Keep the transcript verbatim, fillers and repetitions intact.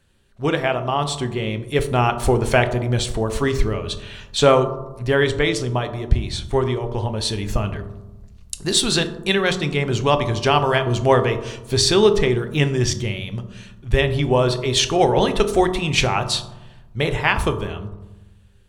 would have had a monster game if not for the fact that he missed four free throws. So Darius Bazley might be a piece for the Oklahoma City Thunder. This was an interesting game as well because Ja Morant was more of a facilitator in this game than he was a scorer. Only took fourteen shots, made half of them,